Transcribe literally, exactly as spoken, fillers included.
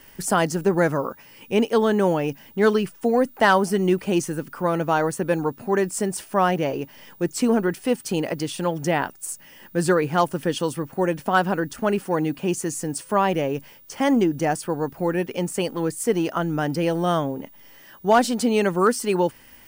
sides of the river. In Illinois, nearly four thousand new cases of coronavirus have been reported since Friday, with two hundred fifteen additional deaths. Missouri health officials reported five hundred twenty-four new cases since Friday. ten new deaths were reported in Saint Louis City on Monday alone. Washington University will